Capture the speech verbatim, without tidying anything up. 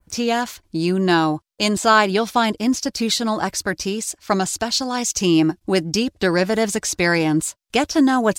T F, you know. Inside, you'll find institutional expertise from a specialized team with deep derivatives experience. Get to know what's